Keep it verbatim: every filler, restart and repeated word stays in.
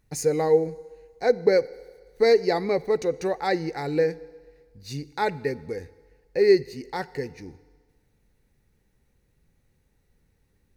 Aselawo, egbe ƒe yame ƒe tɔtrɔ ayi ale, dzi aɖe gbe eye dzi ake dzo.